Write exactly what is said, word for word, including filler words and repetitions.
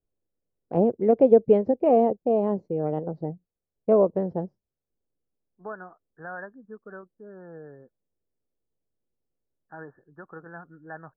Es lo que yo pienso que es, que es así, ahora no sé. ¿Qué vos pensás? Bueno, la verdad que yo creo que, a veces, yo creo que la, la